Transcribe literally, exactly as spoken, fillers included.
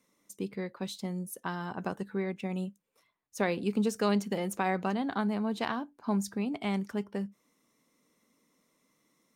speaker questions uh, about the career journey. Sorry, you can just go into the Inspire button on the Umoja app home screen and click the